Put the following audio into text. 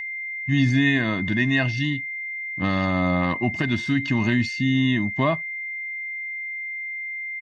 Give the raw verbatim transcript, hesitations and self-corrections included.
puiser euh, de l'énergie euh, auprès de ceux qui ont réussi ou quoi.